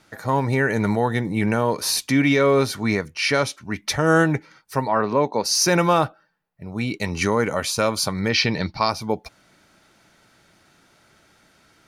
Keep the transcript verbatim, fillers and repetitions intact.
Back home here in the Morgan You Know studios, we have just returned from our local cinema, and we enjoyed ourselves some Mission Impossible.